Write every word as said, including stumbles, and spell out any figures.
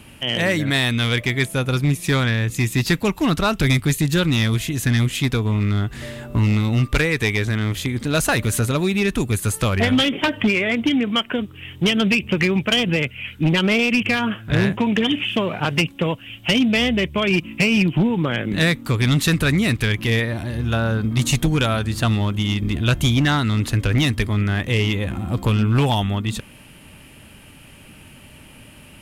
Amen, perché questa trasmissione, sì sì, c'è qualcuno tra l'altro che in questi giorni è usci- se ne è uscito con un, un prete che se ne è uscito, la sai questa, la vuoi dire tu questa storia? Eh, ma infatti eh, dimmi, ma mi hanno detto che un prete in America eh? in un congresso ha detto hey man e poi hey woman. Ecco, che non c'entra niente, perché la dicitura diciamo di, di latina non c'entra niente con, hey, con l'uomo, diciamo.